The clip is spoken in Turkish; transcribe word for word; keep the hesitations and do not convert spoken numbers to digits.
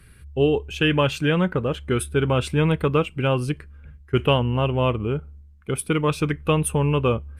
O şey başlayana kadar, gösteri başlayana kadar birazcık kötü anlar vardı. Gösteri başladıktan sonra da